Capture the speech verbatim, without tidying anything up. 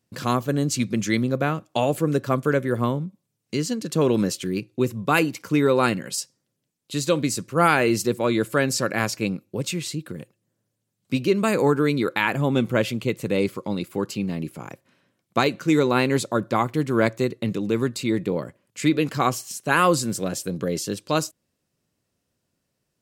confidence you've been dreaming about, all from the comfort of your home, isn't a total mystery with Byte clear aligners. Just don't be surprised if all your friends start asking, what's your secret? Begin by ordering your at-home impression kit today for only fourteen ninety-five dollars. Byte clear aligners are doctor-directed and delivered to your door. Treatment costs thousands less than braces, plus